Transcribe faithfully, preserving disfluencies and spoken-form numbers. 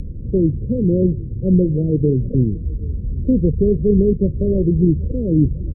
They come in and the rivals do. People says they need to follow the U K